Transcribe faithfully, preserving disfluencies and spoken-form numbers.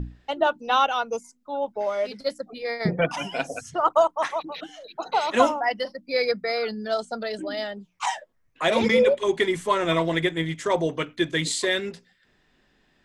end up not on the school board. You disappear. So, I, don't, I disappear, you're buried in the middle of somebody's land. I don't mean to poke any fun and I don't want to get in any trouble, but did they send